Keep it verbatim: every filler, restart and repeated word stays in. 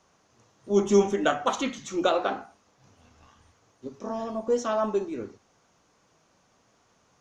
Ujung fitnah pasti dijungkalkan. Ya prono kowe salam ping pira?